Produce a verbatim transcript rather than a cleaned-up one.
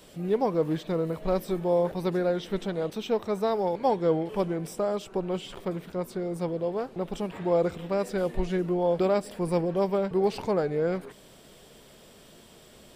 Nie mogę wyjść na rynek pracy, bo pozabierają świadczenia. Co się okazało, mogę podjąć staż, podnosić kwalifikacje zawodowe. Na początku była rekrutacja, a później było doradztwo zawodowe, było szkolenie.